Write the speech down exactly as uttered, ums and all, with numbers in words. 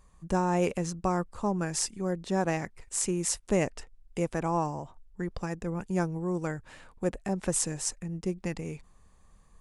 "Die as Bar Comus, your Jeddak, sees fit, if at all," replied the young ruler with emphasis and dignity.